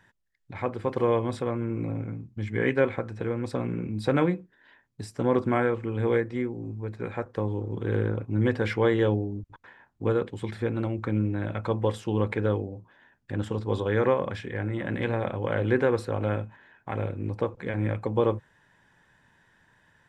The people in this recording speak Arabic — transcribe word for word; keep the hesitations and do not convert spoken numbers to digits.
لحد فترة مثلا مش بعيدة، لحد تقريبا مثلا ثانوي. استمرت معايا الهواية دي، وبدأت حتى آه، نميتها شوية و- وبدأت وصلت فيها إن أنا ممكن أكبر صورة كده و... يعني صورة تبقى صغيرة، أش- يعني أنقلها أو أقلدها بس على على النطاق، يعني أكبرها